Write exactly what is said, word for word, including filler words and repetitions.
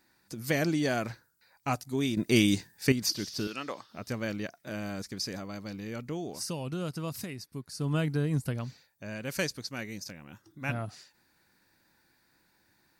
väljer att gå in i feedstrukturen då. Att jag väljer, eh, ska vi se här, vad jag väljer jag då? Sa du att det var Facebook som ägde Instagram? Eh, det är Facebook som äger Instagram, ja. Men... Ja.